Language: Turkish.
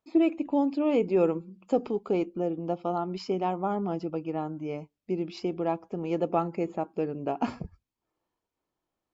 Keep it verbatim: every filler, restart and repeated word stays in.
Sürekli kontrol ediyorum. Tapu kayıtlarında falan bir şeyler var mı acaba giren diye. Biri bir şey bıraktı mı ya da banka hesaplarında.